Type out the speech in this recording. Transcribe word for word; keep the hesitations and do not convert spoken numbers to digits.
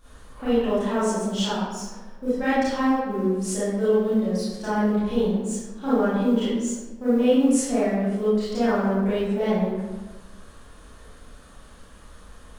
Quaint old houses and shops, with red tiled roofs and little windows with diamond panes, hung on hinges, where maidens fair have looked down on brave men